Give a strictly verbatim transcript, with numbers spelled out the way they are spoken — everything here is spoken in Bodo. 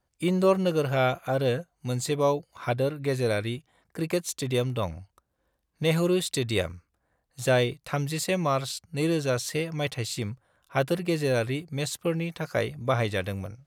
इन्दर नोगोरहा आरो मोनसेबाव हादोर गेजेरारि क्रिकेट स्टेडियाम दं, नेहरू स्टेडियाम, जाय थामजिसे मार्च नैरोजा से मायथाइसिम हादोर गेजेरारि मेचफोरनि थाखाय बाहायजादोंमोन।